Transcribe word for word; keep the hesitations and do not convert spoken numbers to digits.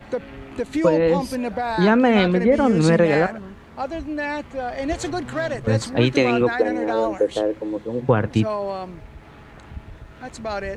The, the fuel pues, pump in the back, ya me, me dieron, me regalaron. Other than that, uh, and it's a good credit. Pues, that's ahí te vengo planeando empezar como que un cuartito. So, um, that's about it.